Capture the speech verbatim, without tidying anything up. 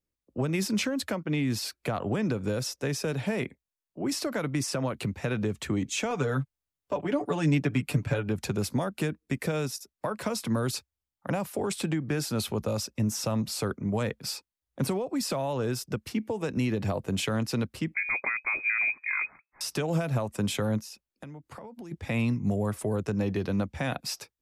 When these insurance companies got wind of this, they said, hey, we still got to be somewhat competitive to each other, but we don't really need to be competitive to this market because our customers are now forced to do business with us in some certain ways. And so what we saw is the people that needed health insurance and the people still had health insurance and were probably paying more for it than they did in the past.